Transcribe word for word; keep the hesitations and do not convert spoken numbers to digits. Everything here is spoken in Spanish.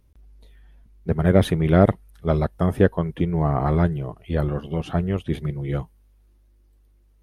De manera similar, la lactancia continua al año y a los dos años disminuyó.